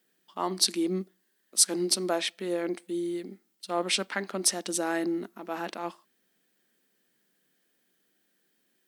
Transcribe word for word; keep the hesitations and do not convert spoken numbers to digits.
Raum zu geben. Das können zum Beispiel irgendwie sorbische Punkkonzerte sein, aber halt auch